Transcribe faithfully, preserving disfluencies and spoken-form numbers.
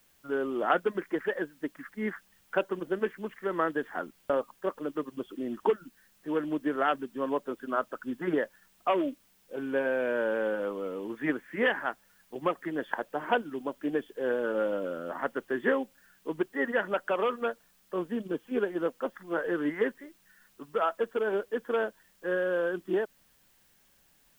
عدم الكفاءة كيف كيف خاطر ما ثماش مشكلة ما عندهاش حل. طرقنا باب المسؤولين الكل سواء المدير العام للديوان الوطني للصناعات التقليدية أو وزير السياحة وما لقيناش حتى حل وما لقيناش حتى تجاوب، وبالتالي احنا قررنا تنظيم مسيرة إلى القصر الرئاسي إثر إثر انتهاء